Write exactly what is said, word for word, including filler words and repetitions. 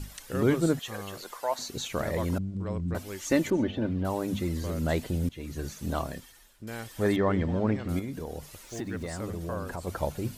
movement of churches uh, across Australia, you know, the central mission of knowing Jesus and making Jesus known. Whether you're on your morning commute or sitting down with a warm cup of coffee,